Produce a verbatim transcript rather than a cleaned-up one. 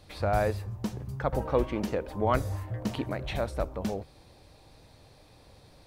Size. A couple coaching tips. One, keep my chest up the whole